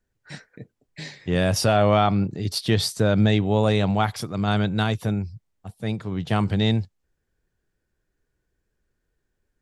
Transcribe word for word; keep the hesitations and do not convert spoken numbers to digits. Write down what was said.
Yeah, so um, it's just uh, me, Wooly, and Wax at the moment. Nathan, I think, will be jumping in.